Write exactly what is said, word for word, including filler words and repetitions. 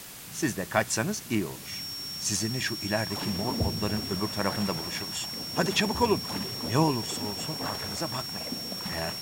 Siz de kaçsanız iyi olur. Sizinle şu ilerideki mor otların öbür tarafında buluşuruz. Hadi çabuk olun. Ne olursa olsun arkanıza bakmayın. Eğer